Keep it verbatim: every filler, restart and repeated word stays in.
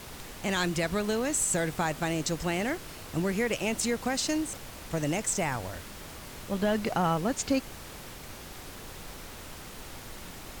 And I'm Deborah Lewis, Certified Financial Planner, and we're here to answer your questions for the next hour. Well, Doug, uh, let's take